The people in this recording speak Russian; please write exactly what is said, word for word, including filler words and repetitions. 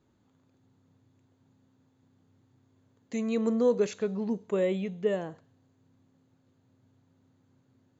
ты немногожко глупая еда